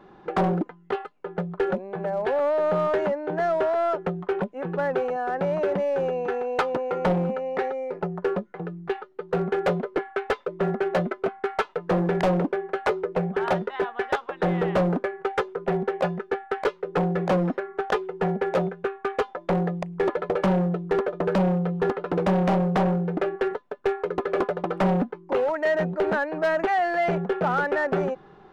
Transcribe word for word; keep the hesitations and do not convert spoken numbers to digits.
என்னவோ என்னவோ இப்படியானேனே கூட இருக்கும் நண்பர்களை காணதி